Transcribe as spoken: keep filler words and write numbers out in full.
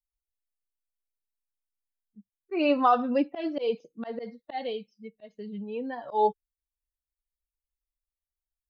Sim, move muita gente, mas é diferente de festa junina ou